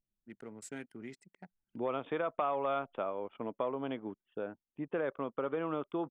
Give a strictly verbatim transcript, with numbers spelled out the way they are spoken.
di promozione turistica. Buonasera Paola, ciao, sono Paolo Meneguzza. Ti telefono per avere un tuo